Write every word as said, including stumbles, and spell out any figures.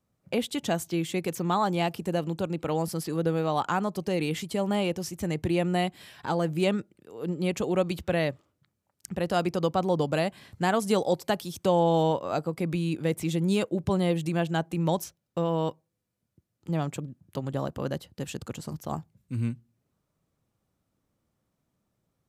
Ešte častejšie, keď som mala nejaký teda vnútorný problém, som si uvedomovala, áno, toto je riešiteľné, je to síce nepríjemné, ale viem niečo urobiť pre, preto, aby to dopadlo dobre. Na rozdiel od takýchto ako keby vecí, že nie úplne vždy máš nad tým moc. Uh, nemám čo tomu ďalej povedať. To je všetko, čo som chcela. Mhm.